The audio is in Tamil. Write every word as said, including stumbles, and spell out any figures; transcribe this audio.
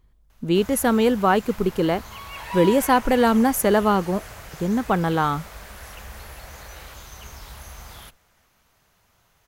வீட்டு சமையல் வாய்க்கு பிடிக்கல, வெளிய சாப்பிடலாம்னா செலவாகும். என்ன பண்ணலாம்?